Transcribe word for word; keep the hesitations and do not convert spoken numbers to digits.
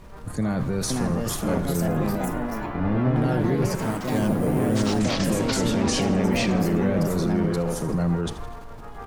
Looking at this from a perspective of I agree with the content, but we're in a region that maybe shouldn't be read. Those are really all for members.